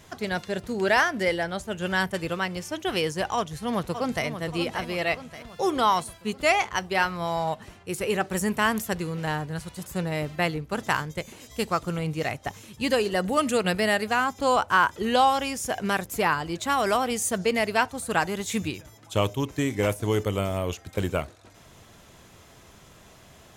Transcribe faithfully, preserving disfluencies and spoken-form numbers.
In apertura della nostra giornata di Romagna e Sangiovese, oggi sono molto oggi contenta sono molto di contenta, avere contenta. un ospite. Abbiamo in rappresentanza di, una, di un'associazione bella importante che è qua con noi in diretta. Io do il buongiorno e ben arrivato a Loris Marziali. Ciao Loris, ben arrivato su Radio R C B. Ciao a tutti, grazie a voi per l'ospitalità.